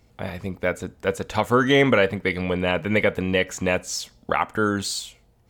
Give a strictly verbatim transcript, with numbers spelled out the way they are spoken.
I think that's a that's a tougher game, but I think they can win that. Then they got the Knicks, Nets, Raptors.